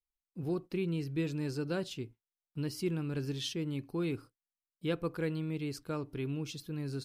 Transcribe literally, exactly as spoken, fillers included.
Вот три неизбежные задачи, в насильном разрешении коих я, по крайней мере, искал преимущественные заслуги.